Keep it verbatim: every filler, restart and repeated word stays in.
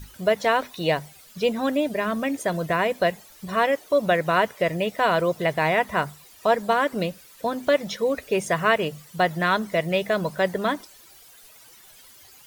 बचाव किया, जिन्होंने ब्राह्मण समुदाय पर भारत को बर्बाद करने का आरोप लगाया था और बाद में उन पर झूठ के सहारे बदनाम करने का मुकदमा